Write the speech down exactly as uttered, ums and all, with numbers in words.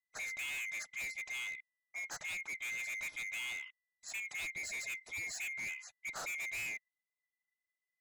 Esta disposital. Obstáculo de vegetal. Sintaxis is inclusive. Exhibit.